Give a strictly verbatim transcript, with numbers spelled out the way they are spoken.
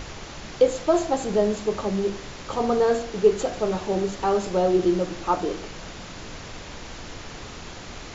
Its first residents were commu- commoners evicted from their homes elsewhere within the Republic.